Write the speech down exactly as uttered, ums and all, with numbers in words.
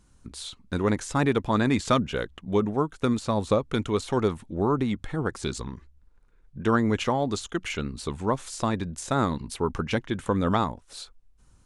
and when excited upon any subject would work themselves up into a sort of wordy paroxysm, during which all descriptions of rough-sided sounds were projected from their mouths,